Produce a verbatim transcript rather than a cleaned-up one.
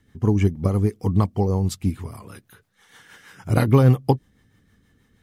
proužek barvy od napoleonských válek. Raglen od